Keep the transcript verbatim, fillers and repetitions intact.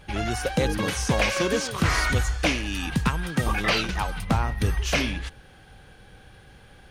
This is the Xmas song. So this Christmas Eve, I'm gonna lay out by the tree.